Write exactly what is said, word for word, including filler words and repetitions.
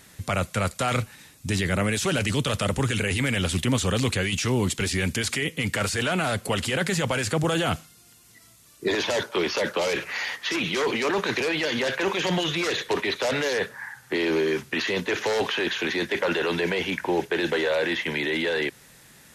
para tratar de llegar a Venezuela. Digo tratar porque el régimen en las últimas horas lo que ha dicho, expresidente, es que encarcelan a cualquiera que se aparezca por allá. Exacto, exacto. A ver, sí, yo yo lo que creo, ya ya creo que somos diez, porque están eh, eh, presidente Fox, expresidente Calderón de México, Pérez Valladares y Mireya de